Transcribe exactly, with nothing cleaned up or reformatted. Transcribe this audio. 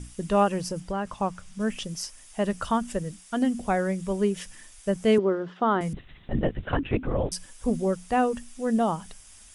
The daughters of Black Hawk merchants had a confident, uninquiring belief that they were refined and that the country girls who worked out were not.